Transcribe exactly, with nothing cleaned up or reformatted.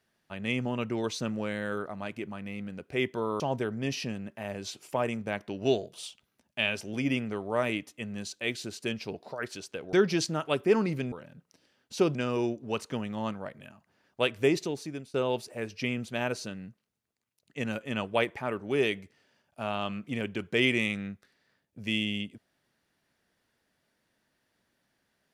my name on a door somewhere. I might get my name in the paper. I saw their mission as fighting back the wolves, as leading the right in this existential crisis that we're, they're just not, like, they don't even in. So know what's going on right now. Like, they still see themselves as James Madison in a in a white powdered wig, um, you know, debating the